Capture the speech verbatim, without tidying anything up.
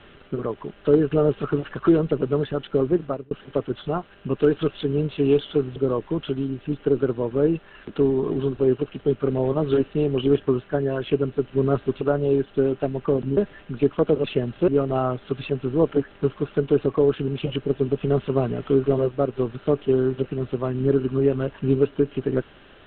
w tym roku. To jest dla nas trochę zaskakująca wiadomość, aczkolwiek bardzo sympatyczna, bo to jest rozstrzygnięcie jeszcze z tego roku, czyli z listy rezerwowej. Tu Urząd Wojewódzki poinformował nas, że istnieje możliwość pozyskania siedemset dwanaście, zadanie jest tam około dni, gdzie kwota tysięcy i ona sto tysięcy złotych, w związku z tym to jest około siedemdziesiąt procent dofinansowania. To jest dla nas bardzo wysokie dofinansowanie, nie rezygnujemy z inwestycji, tak jak